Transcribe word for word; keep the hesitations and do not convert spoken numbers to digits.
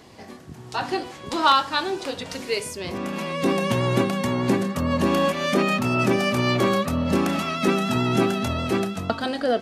Bakın bu Hakan'ın çocukluk resmi. Hakan ne kadar